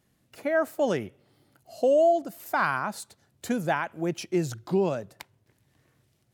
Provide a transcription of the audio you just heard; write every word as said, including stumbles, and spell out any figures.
carefully. Hold fast to that which is good.